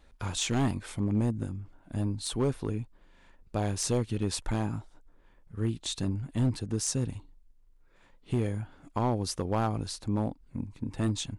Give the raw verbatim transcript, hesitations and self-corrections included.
I shrank from amid them, and swiftly, by a circuitous path, reached and entered the city. Here all was the wildest tumult and contention.